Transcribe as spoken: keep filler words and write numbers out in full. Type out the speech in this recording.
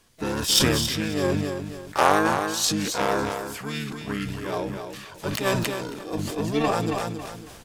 The Sanjian R C R three radio. Again, a little on the